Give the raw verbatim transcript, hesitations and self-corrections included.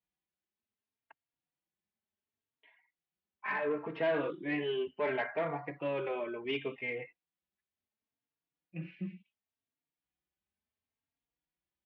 Algo he escuchado, el, por el actor más que todo lo, lo ubico que...